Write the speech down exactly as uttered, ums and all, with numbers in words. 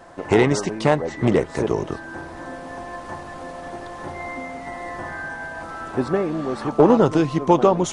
Helenistik kent Milet'te doğdu. Onun adı Hippodamus